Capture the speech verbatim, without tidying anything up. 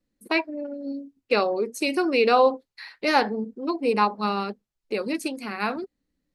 sách kiểu tri thức gì đâu. Thế là lúc thì đọc ờ, tiểu thuyết trinh thám,